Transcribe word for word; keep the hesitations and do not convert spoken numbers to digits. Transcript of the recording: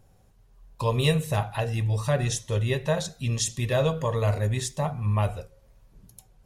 Comienza a dibujar historietas inspirado por la revista Mad.